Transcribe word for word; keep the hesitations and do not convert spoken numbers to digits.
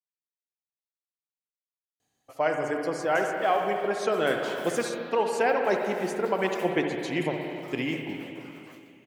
faz nas redes sociais é algo impressionante. Vocês trouxeram uma equipe extremamente competitiva, trigo,